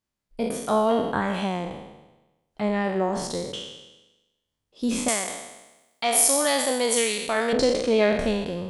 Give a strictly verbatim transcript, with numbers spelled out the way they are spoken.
It's all I had, and I've lost it, he said, as soon as the misery permitted clear thinking.